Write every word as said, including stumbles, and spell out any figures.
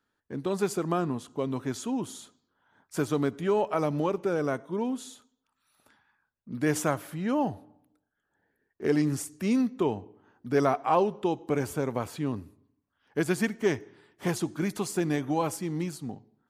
Entonces, hermanos, cuando Jesús se sometió a la muerte de la cruz, desafió el instinto de la autopreservación. Es decir, que Jesucristo se negó a sí mismo.